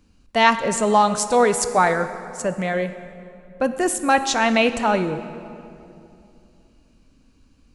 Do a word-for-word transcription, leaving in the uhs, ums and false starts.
"That is a long story, squire," said Mary, "but this much I may tell you.